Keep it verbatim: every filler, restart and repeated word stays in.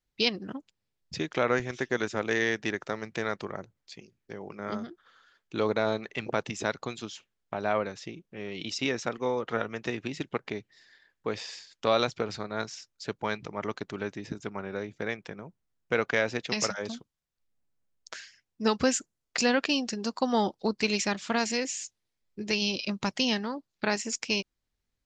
bien, ¿no? Sí, claro, hay gente que le sale directamente natural, sí, de una Ujú. logran empatizar con sus palabras, sí, eh, y sí, es algo realmente difícil porque pues todas las personas se pueden tomar lo que tú les dices de manera diferente, ¿no? Pero ¿qué has hecho para Exacto. eso? No, pues claro que intento como utilizar frases de empatía, ¿no? Frases que